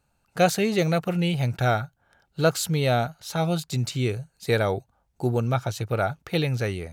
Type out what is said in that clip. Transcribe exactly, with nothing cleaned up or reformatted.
गासै जेंनाफोरनि हेंथा, लक्ष्मीया साहस दिन्थियो जेराव गुबुन माखासेफोरा फेलें जायो।